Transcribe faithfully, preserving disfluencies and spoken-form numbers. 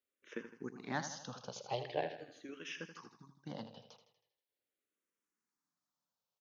wurden erst durch das Eingreifen syrischer Truppen beendet.